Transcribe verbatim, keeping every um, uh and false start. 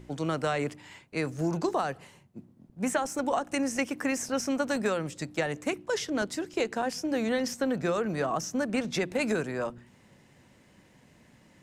olduğuna dair e, vurgu var. Biz aslında bu Akdeniz'deki kriz sırasında da görmüştük. Yani tek başına Türkiye karşısında Yunanistan'ı görmüyor. Aslında bir cephe görüyor.